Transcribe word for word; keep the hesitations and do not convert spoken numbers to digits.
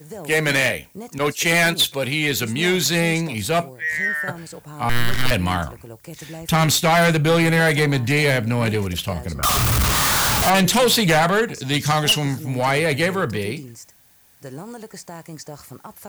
Game an A. No chance, but he is amusing. He's up there. Uh, I admire him. Tom Steyer, the billionaire, I gave him a D. I have no idea what he's talking about. Uh, and Tulsi Gabbard, the congresswoman from Hawaii, I gave her a B.